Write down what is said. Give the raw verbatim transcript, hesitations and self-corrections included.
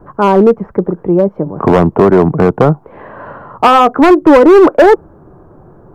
а, Альметьевское предприятие. Вот. Кванториум это? А, Кванториум это